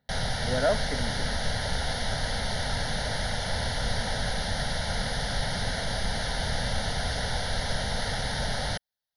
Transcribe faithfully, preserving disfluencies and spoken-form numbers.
What else can you do?